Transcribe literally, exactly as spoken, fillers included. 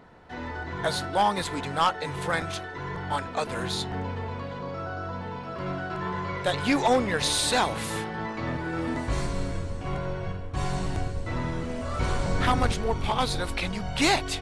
as long as we do not infringe on others, that you own yourself. How much more positive can you get?